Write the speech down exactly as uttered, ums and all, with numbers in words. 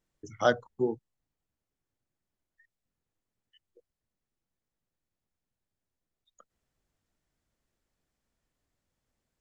يضحكوا.